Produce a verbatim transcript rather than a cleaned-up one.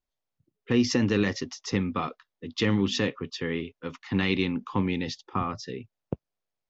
Please send a letter to Tim Buck, the General Secretary of Canadian Communist Party.